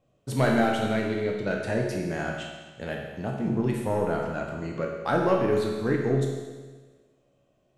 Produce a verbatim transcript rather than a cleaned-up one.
This is my match of the night leading up to that tag team match, and I, nothing really followed after that for me, but I loved it. It was a great old